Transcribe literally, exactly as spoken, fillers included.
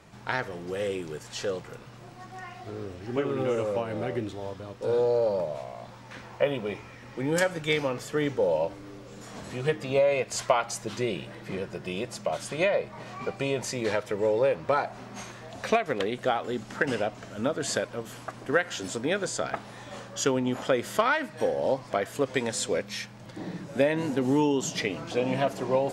I have a way with children. Uh, you might want to notify Megan's Law about that. Oh. Anyway, when you have the game on three ball, if you hit the A, it spots the D. If you hit the D, it spots the A. But B and C, you have to roll in. But cleverly, Gottlieb printed up another set of directions on the other side. So when you play five ball by flipping a switch, then the rules change. Then you have to roll